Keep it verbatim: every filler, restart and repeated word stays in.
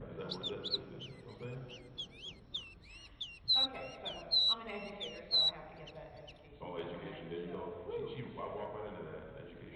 That's the definition, okay? Okay, so I'm an educator, so I have to get that education. Oh, education, there you go. She, she, I walk right into that, education.